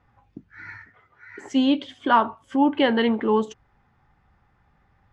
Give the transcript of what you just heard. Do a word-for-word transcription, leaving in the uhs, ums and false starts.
seed fruit के अंदर enclosed